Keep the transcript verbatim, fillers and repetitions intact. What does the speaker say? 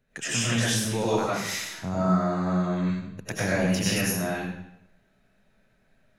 Мне кажется, плохо. Такая интересная